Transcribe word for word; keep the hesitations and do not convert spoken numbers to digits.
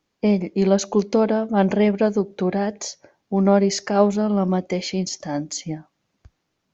Ell i l'escultora van rebre doctorats honoris causa en la mateixa instància.